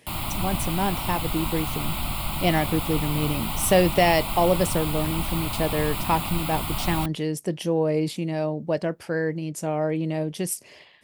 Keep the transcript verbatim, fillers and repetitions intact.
Once a month, have a debriefing in our group leader meeting so that all of us are learning from each other, talking about the challenges, the joys, you know, what our prayer needs are, you know, just